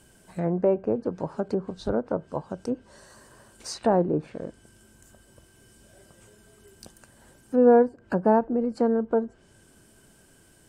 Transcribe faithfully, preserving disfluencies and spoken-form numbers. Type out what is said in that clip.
Handbag है जो बहुत ही खूबसूरत और बहुत ही स्टाइलिश है। व्यूअर्स, अगर आप मेरे चैनल पर